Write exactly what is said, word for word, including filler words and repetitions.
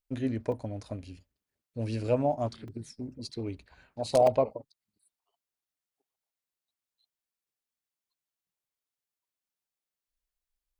dinguerie l'époque qu'on est en train de vivre. On vit vraiment un truc de fou historique. On s'en rend pas compte.